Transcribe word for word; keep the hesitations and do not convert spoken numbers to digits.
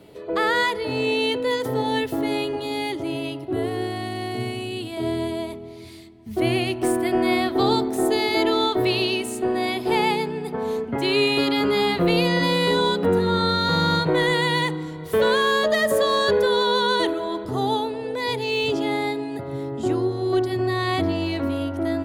är idel förfängelig möje. Växten är voxer och visner hen, dyren är ville och tame, födes och dör och kommer igen. Jorden är evig den